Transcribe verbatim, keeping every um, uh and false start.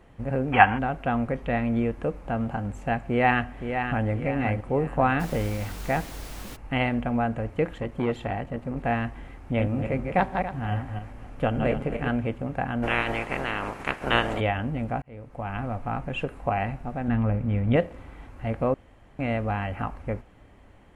cái hướng dẫn đó trong cái trang YouTube Tâm Thành Sakya. Và những cái ngày cuối khóa thì các em trong ban tổ chức sẽ chia sẻ cho chúng ta những cái cách à, chuẩn bị thức ăn khi chúng ta ăn ra như thế nào, một cách đơn giản nhưng có hiệu quả và có cái sức khỏe, có cái năng lượng nhiều nhất. Hãy cố nghe bài học cho